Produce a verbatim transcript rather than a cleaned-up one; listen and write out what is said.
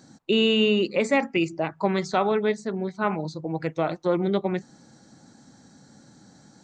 Y ese artista comenzó a volverse muy famoso, como que to- todo el mundo comenzó